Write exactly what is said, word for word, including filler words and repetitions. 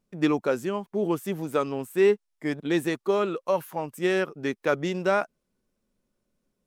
de l'occasion pour aussi vous annoncer que les écoles hors frontières de Cabinda